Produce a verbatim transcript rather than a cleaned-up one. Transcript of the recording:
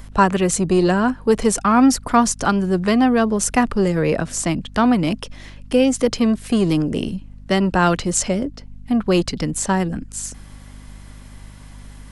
Padre Sibilla, with his arms crossed under the venerable scapulary of Saint Dominic, gazed at him feelingly, then bowed his head and waited in silence.